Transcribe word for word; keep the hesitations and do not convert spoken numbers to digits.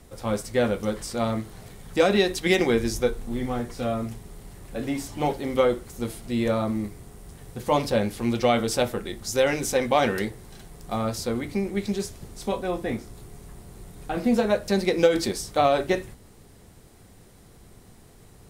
ties together. But um, the idea to begin with is that we might um, at least not invoke the the, um, the front end from the driver separately, because they're in the same binary. Uh, so we can we can just spot little things, and things like that tend to get noticed. Uh, get